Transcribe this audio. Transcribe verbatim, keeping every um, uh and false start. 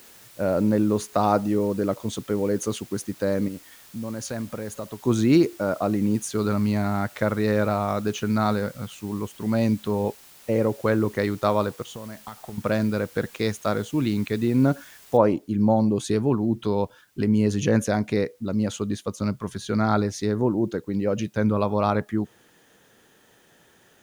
ehm, nello stadio della consapevolezza su questi temi. Non è sempre stato così. Ehm, all'inizio della mia carriera decennale, ehm, sullo strumento ero quello che aiutava le persone a comprendere perché stare su LinkedIn, poi il mondo si è evoluto, le mie esigenze, anche la mia soddisfazione professionale si è evoluta e quindi oggi tendo a lavorare più